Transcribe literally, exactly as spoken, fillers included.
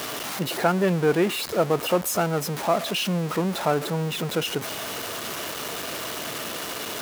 Ich kann den Bericht aber trotz seiner sympathischen Grundhaltung nicht unterstützen.